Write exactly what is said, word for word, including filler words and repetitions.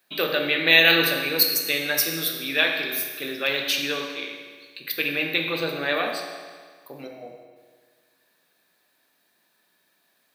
También ver a los amigos que estén haciendo su vida, que les, que les vaya chido, que, que experimenten cosas nuevas, como